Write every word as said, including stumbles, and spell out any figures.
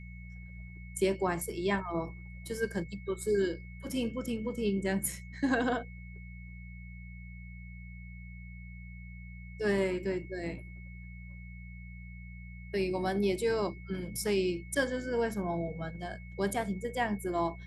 结果还是一样哦，就是肯定都是不听不听不听这样子。对对对，所以我们也就嗯，所以这就是为什么我们的我的家庭是这样子咯。